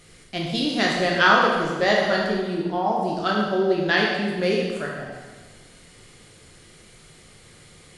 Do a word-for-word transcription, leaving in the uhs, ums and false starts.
And he has been out of his bed hunting you all the unholy night you've made it for him.